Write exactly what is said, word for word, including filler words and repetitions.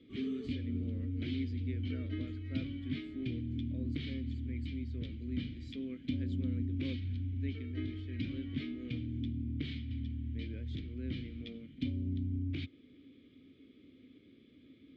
do this anymore. My knees are giving out, about to clap through the floor. All this pain just makes me so unbelievably sore. I just wanna give up, I'm thinking maybe I shouldn't live anymore. Maybe I shouldn't live anymore.